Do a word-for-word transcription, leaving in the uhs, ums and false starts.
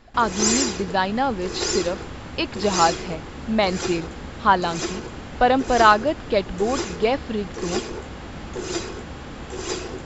ਆਧੁਨਿਕ ਡਿਜ਼ਾਈਨਾਂ ਵਿੱਚ ਸਿਰਫ ਇੱਕ ਜਹਾਜ਼ ਹੈ, ਮੈਨਸੈਲ। ਹਾਲਾਂਕਿ ਪਰੰਪਰਾਗਤ ਕੈਟਬੋਟ ਗੈਫ ਰਿਗ ਤੋਂ